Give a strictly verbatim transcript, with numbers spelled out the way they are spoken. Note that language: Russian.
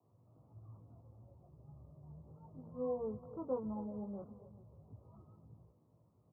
джой кто давно умер?